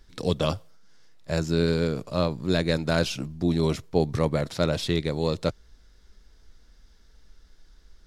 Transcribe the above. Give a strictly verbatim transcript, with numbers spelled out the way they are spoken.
oda. Ez a legendás bunyós Bob Robert felesége volt.